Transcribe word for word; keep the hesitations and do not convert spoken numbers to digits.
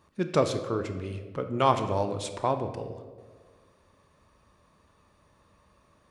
It does occur to me, but not at all as probable.